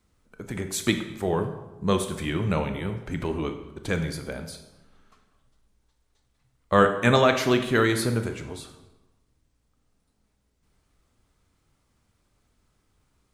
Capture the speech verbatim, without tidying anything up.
I think I can speak for most of you, knowing you, people who attend these events, are intellectually curious individuals